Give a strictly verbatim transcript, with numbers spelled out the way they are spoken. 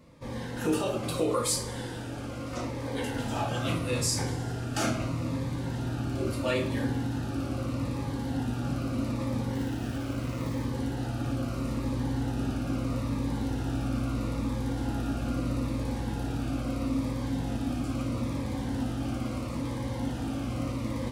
I love the doors. I'm going to pop it like this. It's light here.